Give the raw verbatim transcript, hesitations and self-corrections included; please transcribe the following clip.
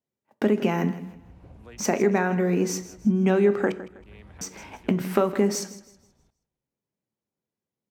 But again, set your boundaries, know your person, and focus